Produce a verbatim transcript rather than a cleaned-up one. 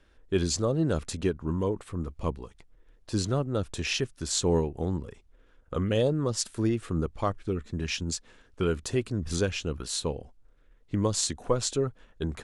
It is not enough to get remote from the public. 'Tis not enough to shift the sorrow only. A man must flee from the popular conditions that have taken possession of his soul. He must sequester and